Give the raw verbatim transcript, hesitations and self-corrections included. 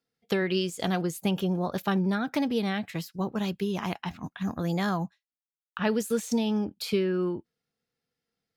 thirties. And I was thinking, well, if I'm not going to be an actress, what would I be? I, I don't, I don't really know. I was listening to